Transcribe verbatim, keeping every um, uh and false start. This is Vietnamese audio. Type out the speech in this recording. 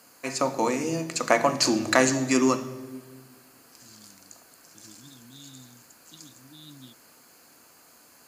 cho cái cho cái con trùm kaiju kia luôn.